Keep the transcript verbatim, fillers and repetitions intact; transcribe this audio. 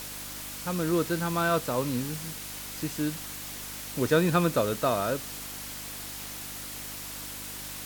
他们如果真他妈要找你，其实我相信他们找得到啊。